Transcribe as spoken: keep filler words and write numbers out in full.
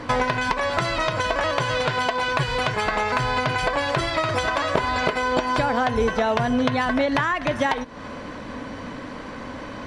चढ़ली जवनिया में लाग जाई